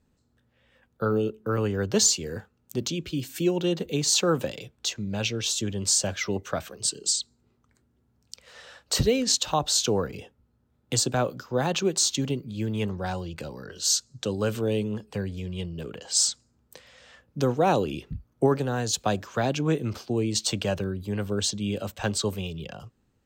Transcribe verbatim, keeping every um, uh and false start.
Earlier this year, the D P fielded a survey to measure students' sexual preferences. Today's top story is about graduate student union rally-goers delivering their union notice. The rally, organized by Graduate Employees Together University of Pennsylvania,